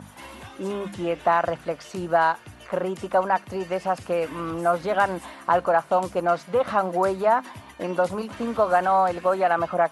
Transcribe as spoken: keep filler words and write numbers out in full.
inquieta, reflexiva, crítica, una actriz de esas que nos llegan al corazón, que nos dejan huella. En dos mil cinco ganó el Goya a la mejor actriz